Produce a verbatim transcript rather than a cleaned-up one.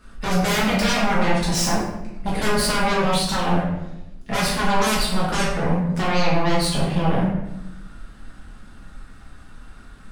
His back did have to set, become so much stiller. As for the lights were glittering, the rain master here.